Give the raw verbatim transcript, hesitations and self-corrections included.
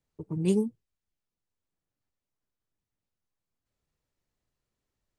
của Quảng Ninh.